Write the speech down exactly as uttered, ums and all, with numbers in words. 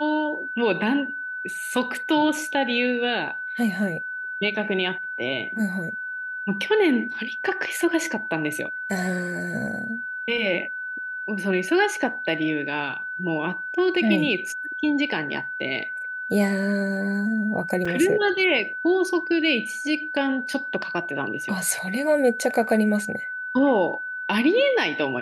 もう断即答した理由ははいはい。明確にあって、はいはい。もう去年とにかく忙しかったんですよ。あー、で、もうその忙しかった理由がもう圧倒的はい。に通勤時間にあって、いやー、わかります。車で高速でいちじかんちょっとかかってたんですあ、よ。それはめっちゃかかりますね。そう、ありえないと思